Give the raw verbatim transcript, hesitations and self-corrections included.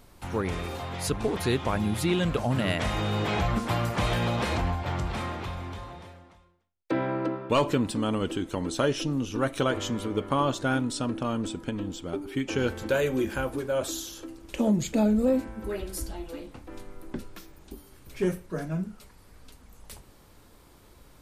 Free. Supported by New Zealand On Air. Welcome to Manawatu Conversations, recollections of the past and sometimes opinions about the future. Today we have with us Tom Stoneley, Gwen Stoneley, Jeff Brennan.